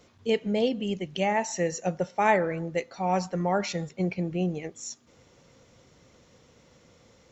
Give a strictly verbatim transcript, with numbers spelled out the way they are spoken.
It may be the gases of the firing that cause the Martians inconvenience.